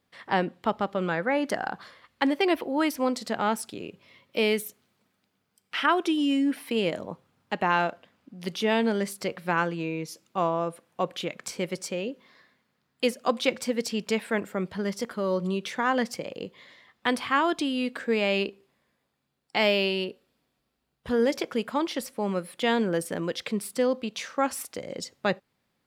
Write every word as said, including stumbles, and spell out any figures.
um, pop up on my radar. And the thing I've always wanted to ask you is, how do you feel about the journalistic values of objectivity? Is objectivity different from political neutrality? And how do you create a politically conscious form of journalism which can still be trusted by